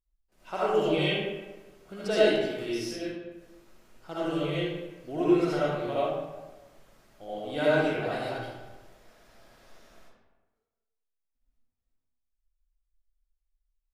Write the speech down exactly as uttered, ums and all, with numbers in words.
하루 종일 혼자 있기 베이스, 하루 종일 모르는 사람들과 어, 이야기를 많이 하기.